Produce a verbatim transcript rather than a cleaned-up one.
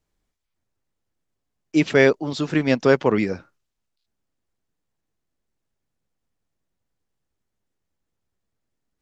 y fue un sufrimiento de por vida.